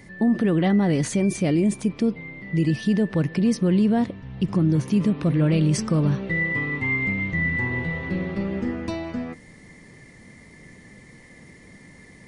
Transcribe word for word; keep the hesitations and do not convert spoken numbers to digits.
un programa de Essential Institute dirigido por Chris Bolívar y conducido por Loreli Escoba.